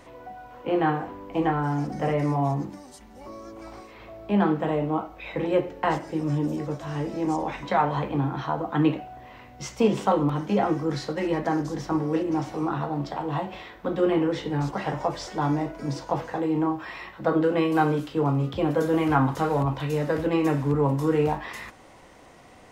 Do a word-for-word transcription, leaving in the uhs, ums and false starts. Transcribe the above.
ina inaan dareemo inaan dareemo xuriyad aad bay muhiim iigu tahay inaan wax jecelahay inaan ahaado aniga still Salma haddii aan guursado iyo haddaan guursanba weli inaan Salma ahaadan jecelahay ma doonayo noloshayda inaan ku xiro qof islaameed mise qof kale ino haddaan doonayo inaan niikiyo waan niikiin haddaan doonayo inaan matago waan matagaya haddaan doonayo inaan guuro waan guuraya